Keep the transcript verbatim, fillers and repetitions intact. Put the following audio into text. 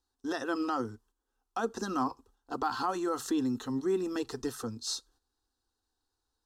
Let them know. Opening up about how you are feeling can really make a difference.